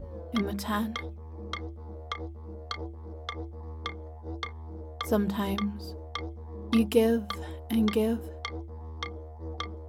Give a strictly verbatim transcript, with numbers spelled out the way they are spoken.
in the ten. Sometimes you give and give,